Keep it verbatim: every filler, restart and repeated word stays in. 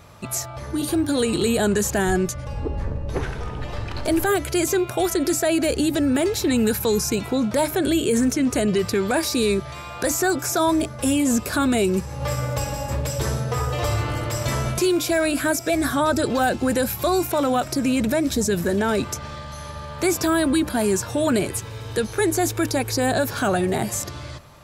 We completely understand. In fact, it's important to say that even mentioning the full sequel definitely isn't intended to rush you, but Silksong is coming. Team Cherry has been hard at work with a full follow-up to The Adventures of the Night. This time we play as Hornet, the Princess Protector of Hallownest.